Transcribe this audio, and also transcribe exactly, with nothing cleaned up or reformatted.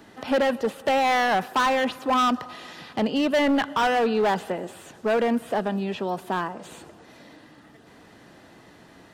pit of despair, a fire swamp, and even R O U S's, rodents of unusual size.